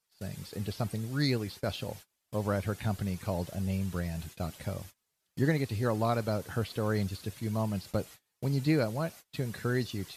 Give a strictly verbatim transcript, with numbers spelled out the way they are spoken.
things into something really special over at her company called a name brand dot co. You're going to get to hear a lot about her story in just a few moments, but when you do, I want to encourage you